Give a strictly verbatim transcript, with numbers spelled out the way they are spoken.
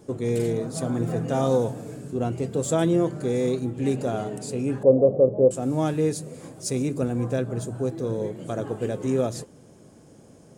Lo que se ha manifestado durante estos años, que implica seguir con dos sorteos anuales, seguir con la mitad del presupuesto para cooperativas.